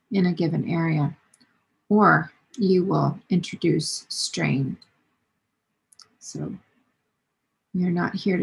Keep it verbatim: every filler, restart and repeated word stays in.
in a given area, or you will introduce strain. So you're not here to